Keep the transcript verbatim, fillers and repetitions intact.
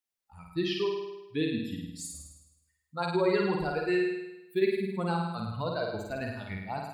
ارتش رو به ویکیلیکس داد. مگوایر معتقده فکر می‌کنم آنها در گفتن حقیقت